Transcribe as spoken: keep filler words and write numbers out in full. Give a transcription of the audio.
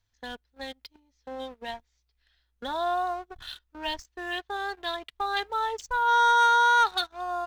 a plenty, so rest, love, rest through the night by my side.